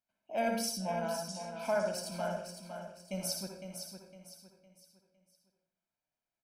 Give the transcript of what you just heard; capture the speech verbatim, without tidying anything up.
Herbs months, harvest month, in Switzerland.